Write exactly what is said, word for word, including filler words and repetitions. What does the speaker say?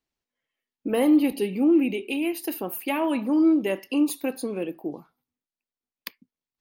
Moandeitejûn wie de earste fan fjouwer jûnen dêr't ynsprutsen wurde koe.